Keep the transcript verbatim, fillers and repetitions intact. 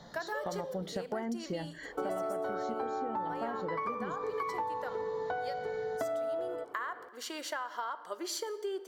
Come conseqüència de la participació en la fase de producció. विशेषाः भविष्यन्ति